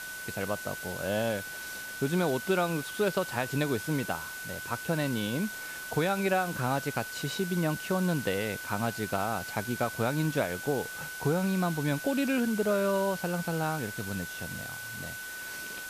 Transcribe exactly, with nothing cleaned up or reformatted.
잘 봤다고. 예. 요즘에 오뚜랑 숙소에서 잘 지내고 있습니다. 네, 박현애님. 고양이랑 강아지 같이 십이 년 키웠는데 강아지가 자기가 고양이인 줄 알고 고양이만 보면 꼬리를 흔들어요. 살랑살랑 이렇게 보내주셨네요. 네.